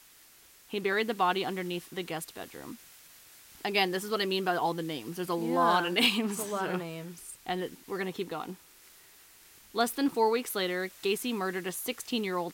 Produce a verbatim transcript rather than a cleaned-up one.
He buried the body underneath the guest bedroom. Again, this is what I mean by all the names. There's a yeah, lot of names. There's a lot so, of names. And it, we're going to keep going. Less than four weeks later, Gacy murdered a sixteen-year-old